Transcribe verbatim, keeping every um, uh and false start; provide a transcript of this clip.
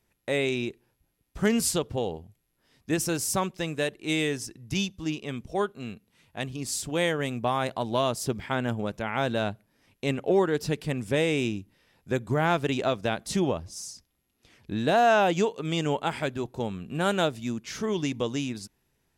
a principle. This is something that is deeply important, and he's swearing by Allah subhanahu wa ta'ala in order to convey the gravity of that to us. La yu'minu ahadukum, none of you truly believes.